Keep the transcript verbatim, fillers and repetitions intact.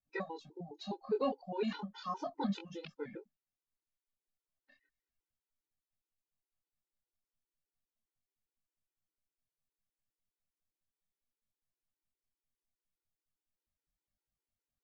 껴가지고 저 그거 거의 한 다섯 번 정주행걸요?